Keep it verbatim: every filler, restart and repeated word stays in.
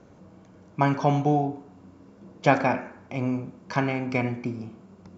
Mankombu Jagat and Kaneganti